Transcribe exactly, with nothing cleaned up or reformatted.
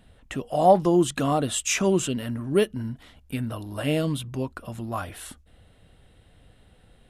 to all those God has chosen and written in the Lamb's book of life.